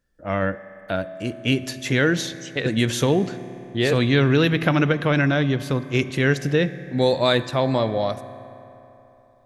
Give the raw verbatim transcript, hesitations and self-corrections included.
are uh, eight, eight chairs yeah. that you've sold. Yeah. So you're really becoming a Bitcoiner now? You've sold eight chairs today? Well, I told my wife